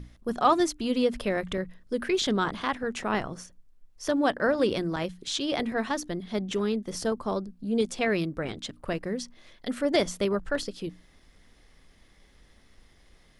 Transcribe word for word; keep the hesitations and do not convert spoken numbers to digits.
With all this beauty of character, Lucretia Mott had her trials. Somewhat early in life, she and her husband had joined the so-called Unitarian branch of Quakers, and for this they were persecuted.